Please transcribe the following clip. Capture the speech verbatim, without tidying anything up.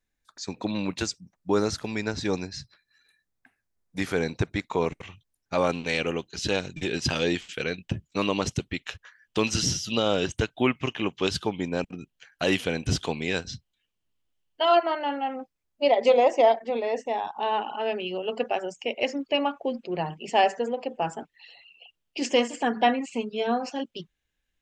Son como muchas buenas combinaciones, diferente picor, habanero, lo que sea, di- sabe diferente, no nomás te pica. Entonces es una, está cool porque lo puedes combinar a diferentes comidas. No, no, no, no, no. Mira, yo le decía, yo le decía a, a mi amigo, lo que pasa es que es un tema cultural. ¿Y sabes qué es lo que pasa? Que ustedes están tan enseñados al picar.